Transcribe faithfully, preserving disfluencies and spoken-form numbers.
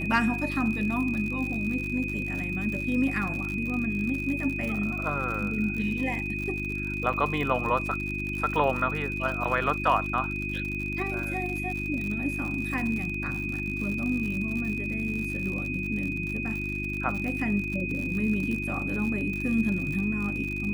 บางเขาก็ทำกันเนาะมันก็คงไม่ไม่ติดอะไรมั้งแต่พี่ไม่เอาอ่ะพี่ว่ามันไม่ไม่จำเป็นเออนี่แหละเราก็มีลงรถสักสักโรงนะพี่เอาไว้รถจอดเนาะใช่ใช่ใช่อย่างน้อยสองคันอย่างต่ำอ่ะควรต้องมีเพราะมันจะได้สะดวกนิดนึงใช่ปะเอาแค่คันเดียวเดี๋ยวไม่มีที่จอดก็ต้องไปพึ่งถนนข้างนอกอีก